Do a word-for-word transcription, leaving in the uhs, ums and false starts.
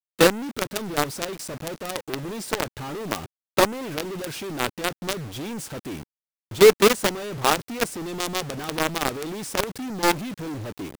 તેમની પ્રથમ વ્યાવસાયિક સફળતા ઓગણીસો અઠ્ઠાણુંમાં તમિલ રંગદર્શી નાટ્યાત્મક જીન્સ હતી, જે તે સમયે ભારતીય સિનેમામાં બનાવવામાં આવેલી સૌથી મોંઘી ફિલ્મ હતી.